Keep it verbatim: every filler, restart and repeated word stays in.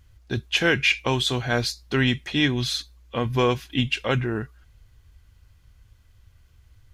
The church also has three pews above each other.